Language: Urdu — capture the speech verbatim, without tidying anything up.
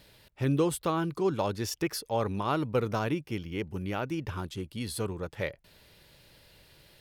ہندوستان کو لاجسٹکس اور مال برداری کے لیے بنیادی ڈھانچے کی ضرورت ہے۔